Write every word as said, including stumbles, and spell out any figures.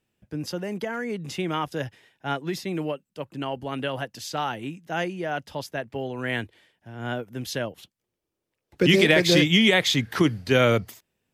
And so then Gary and Tim, after uh, listening to what Doctor Noel Blundell had to say, they uh, tossed that ball around uh, themselves. But you could actually, you actually could uh,